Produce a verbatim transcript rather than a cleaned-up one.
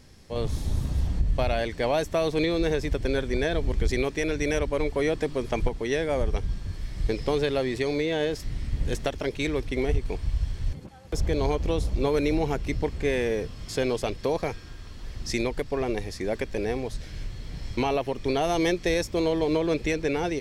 Pues para el que va a Estados Unidos necesita tener dinero, porque si no tiene el dinero para un coyote, pues tampoco llega, ¿verdad? Entonces la visión mía es estar tranquilo aquí en México. Es que nosotros no venimos aquí porque se nos antoja, sino que por la necesidad que tenemos. Malafortunadamente esto no lo, no lo entiende nadie.